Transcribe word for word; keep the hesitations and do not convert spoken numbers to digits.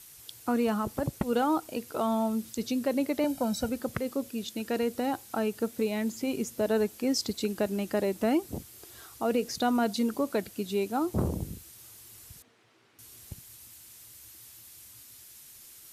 और यहाँ पर पूरा एक स्टिचिंग करने के टाइम कौन सा भी कपड़े को खींचने का रहता है और एक फ्री हैंड से इस तरह रख के स्टिचिंग करने का रहता है और एक्स्ट्रा मार्जिन को कट कीजिएगा।